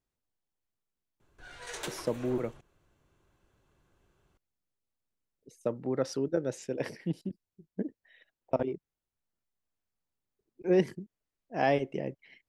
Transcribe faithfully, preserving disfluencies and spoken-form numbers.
السبورة. السبورة سودة بس لا. طيب. عادي عادي.